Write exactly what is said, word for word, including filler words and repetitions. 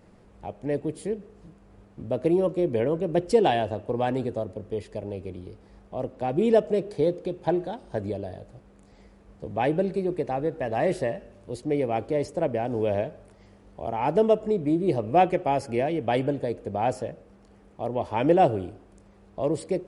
अपने कुछ बकरियों के भेड़ों के बच्चे लाया था कुर्बानी के तौर पर पेश करने के लिए, और काबील अपने खेत के फल का हदिया लाया था। तो बाइबल की जो किताब पैदाइश है उसमें ये वाक़या इस तरह बयान हुआ है, और आदम अपनी बीवी हव्वा के पास गया, ये बाइबल का इक़्तिबास है, और वह हामिला हुई और उसके